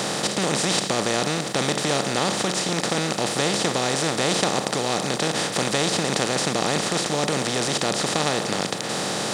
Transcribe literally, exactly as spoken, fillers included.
und sichtbar werden, damit wir nachvollziehen können, auf welche Weise welcher Abgeordnete von welchen Interessen beeinflusst wurde und wie er sich dazu verhalten hat.